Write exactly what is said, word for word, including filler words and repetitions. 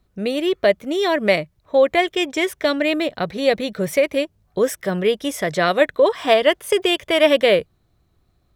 मेरी पत्नी और मैं होटल के जिस कमरे में अभी अभी घुसे थे, उस कमरे की सजावट को हैरत से देखते रह गए।